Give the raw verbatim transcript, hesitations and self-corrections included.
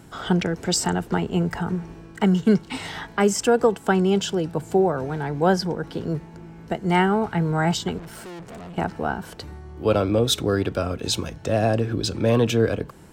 one hundred percent of my income. I mean, I struggled financially before when I was working, but now I'm rationing the food that I have left. What I'm most worried about is my dad, who is a manager at a